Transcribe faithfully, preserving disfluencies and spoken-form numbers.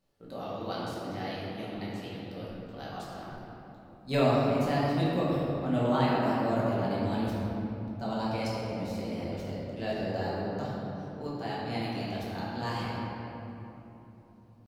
tuolla luonnossa, mitä ei jonkun siihen tulee vastaan? Joo, itse asiassa nyt kun on ollut aika vähän kortilla, niin mä oon just tavallaan keskittynyt siihen, että löytyy jotain uutta, uutta ja mielenkiintoista lähellä.